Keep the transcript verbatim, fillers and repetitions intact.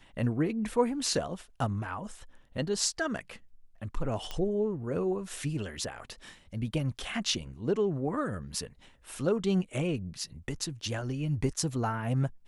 and rigged for himself a mouth and a stomach, and put a whole row of feelers out, and began catching little worms and floating eggs and bits of jelly and bits of lime,